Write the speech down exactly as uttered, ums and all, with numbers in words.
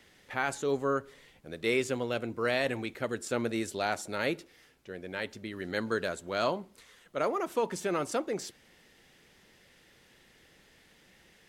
Passover and the days of unleavened bread, and we covered some of these last night during the night to be remembered as well. But I want to focus in on something